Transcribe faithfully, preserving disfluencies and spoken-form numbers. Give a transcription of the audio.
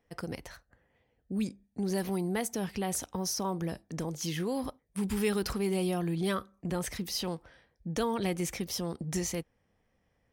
à commettre. Oui, nous avons une masterclass ensemble dans dix jours. Vous pouvez retrouver d'ailleurs le lien d'inscription dans la description de cette